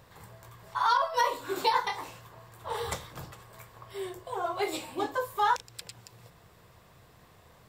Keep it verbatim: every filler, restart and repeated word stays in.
Oh my god! Oh my god! What the fuck?